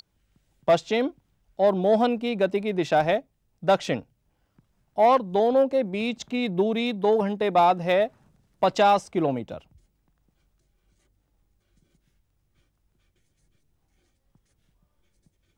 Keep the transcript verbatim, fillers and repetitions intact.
पश्चिम और मोहन की गति की दिशा है दक्षिण, और दोनों के बीच की दूरी दो घंटे बाद है पचास किलोमीटर।